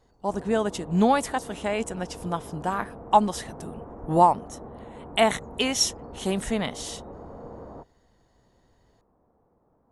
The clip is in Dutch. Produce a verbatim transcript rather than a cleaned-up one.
Wat ik wil dat je het nooit gaat vergeten en dat je vanaf vandaag anders gaat doen. Want er is geen finish.